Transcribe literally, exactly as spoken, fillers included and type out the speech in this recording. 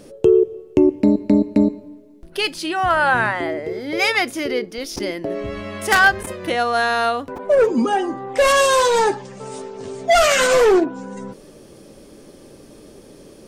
Get your limited edition Tubs pillow. Oh my god! Wow!